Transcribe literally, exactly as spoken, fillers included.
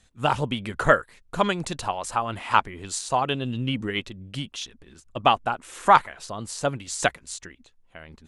That'll be Kirk, coming to tell us how unhappy his sodden and inebriated geekship is about that fracas on seventy-second Street, Harrington